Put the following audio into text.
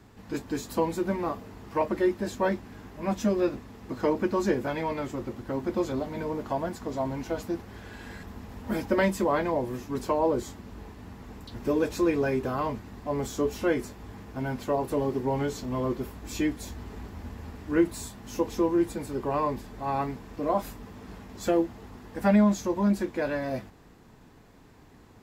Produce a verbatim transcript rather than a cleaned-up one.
There's, there's tons of them that propagate this way. I'm not sure that the Bacopa does it. If anyone knows what the Bacopa does it, let me know in the comments, because I'm interested. The main two I know of is Rotalas. They'll literally lay down on the substrate and then throw out a load of runners and a load of shoots, roots, structural roots into the ground, and they're off. So if anyone's struggling to get a